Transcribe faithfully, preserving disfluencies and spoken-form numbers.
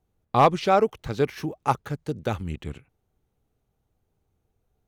آبشارُک تھزر چھُ اکھ ہتھ تہٕ دہَ میٖٹر۔